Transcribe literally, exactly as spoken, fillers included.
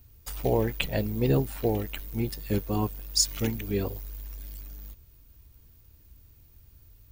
Fork and Middle Fork meet above Springville.